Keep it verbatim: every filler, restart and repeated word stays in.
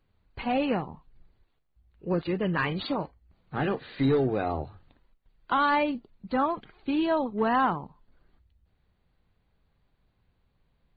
Pale. 我觉得难受。I don't feel well. I don't feel well.